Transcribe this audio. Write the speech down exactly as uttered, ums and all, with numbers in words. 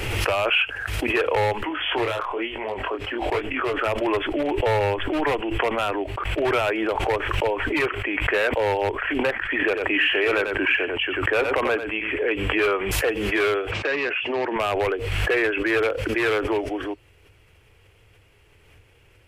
Ugye a plusz órák, ha így mondhatjuk, hogy igazából az, az óradó tanárok óráinak az, az értéke, a megfizetése jelentősen csökkent, ameddig egy, egy teljes normával, egy teljes bérre, bérre dolgozó